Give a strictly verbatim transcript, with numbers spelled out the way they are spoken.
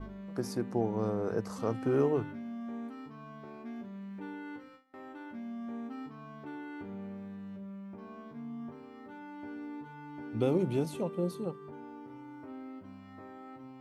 P C pour euh, être un peu heureux. Ben oui, bien sûr, bien sûr.